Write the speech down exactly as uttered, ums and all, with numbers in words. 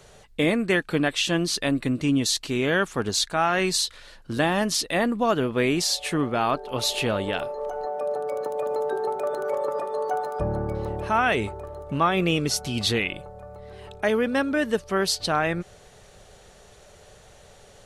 and their connections and continuous care for the skies, lands, and waterways throughout Australia. Hi, my name is T J. I remember the first time